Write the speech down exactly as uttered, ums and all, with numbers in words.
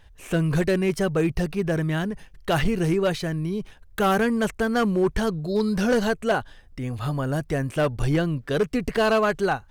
संघटनेच्या बैठकीदरम्यान काही रहिवाशांनी कारण नसताना मोठा गोंधळ घातला तेव्हा मला त्यांचा भयंकर तिटकारा वाटला.